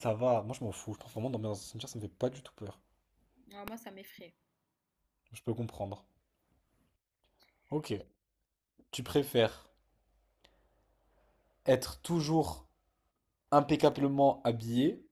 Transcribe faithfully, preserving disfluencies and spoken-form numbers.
Ça va, moi je m'en fous. Je pense vraiment dormir dans un cimetière, ça me fait pas du tout peur. Ah, moi, ça m'effraie. Je peux comprendre. Ok. Tu préfères être toujours impeccablement habillé